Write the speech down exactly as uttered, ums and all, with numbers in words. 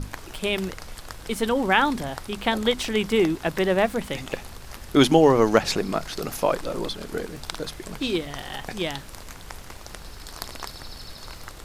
Kim is an all-rounder. He can literally do a bit of everything. Yeah. It was more of a wrestling match than a fight, though, wasn't it, really? Let's be honest. Yeah, yeah.